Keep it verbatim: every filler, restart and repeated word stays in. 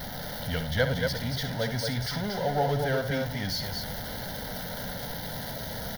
Youngevity's ancient legacy, true aromatherapy, is